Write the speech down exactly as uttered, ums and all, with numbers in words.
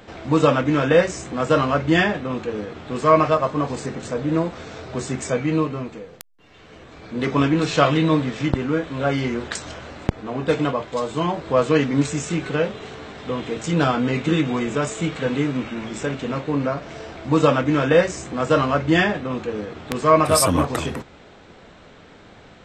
Vous en avez à l'aise, nous en bien, donc tout ça on a qu'à apprendre à se faire Sabino, que c'est Sabino donc dès qu'on a vu nos Charlie non du vide de loin, on a eu on a eu qui n'a pas poison, poison et bien si sucre, donc tina maigri vous ça sucre ndé vous savez qu'il n'a konda, vous en avez à l'aise, nous en bien, donc tout ça on a qu'à apprendre à se